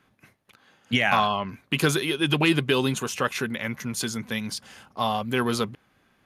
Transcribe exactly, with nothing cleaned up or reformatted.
Yeah. Um, because it, the way the buildings were structured and entrances and things, um, there was a